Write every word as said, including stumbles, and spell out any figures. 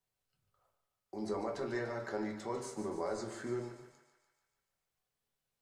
Unser Mathelehrer kann die tollsten Beweise führen.